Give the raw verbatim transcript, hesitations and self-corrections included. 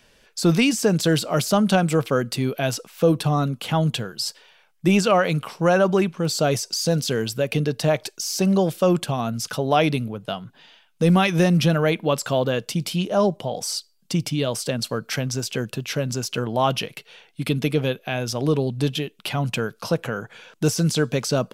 So these sensors are sometimes referred to as photon counters. These are incredibly precise sensors that can detect single photons colliding with them. They might then generate what's called a T T L pulse. T T L stands for transistor-to-transistor logic. You can think of it as a little digit counter clicker. The sensor picks up